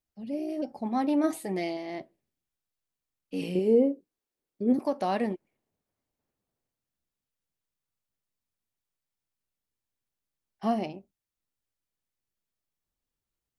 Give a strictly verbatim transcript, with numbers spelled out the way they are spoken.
それ困りますね。えー、そんなことあるん。はい。